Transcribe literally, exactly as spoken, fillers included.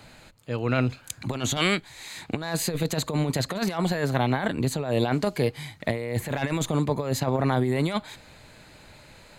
Egunon. Bueno, son unas fechas con muchas cosas. Ya vamos a desgranar, y eso lo adelanto, que eh, cerraremos con un poco de sabor navideño.